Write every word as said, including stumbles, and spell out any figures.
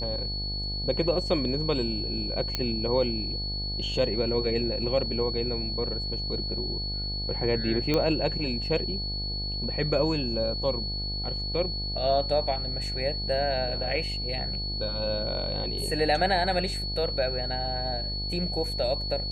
آه. ده كده اصلا بالنسبه لل- للاكل اللي هو ال- الشرقي بقى، اللي هو جاي لنا الغربي، اللي هو جاي لنا من بره، سماش برجر و- والحاجات دي. يبقى مم. في بقى الاكل الشرقي. بحب قوي الطرب. عارف الطرب؟ اه طبعا المشويات ده ده ده, عيش يعني. ده بس يعني. للأمانة أنا ماليش في الطرب أوي، أنا تيم كفتة أكتر.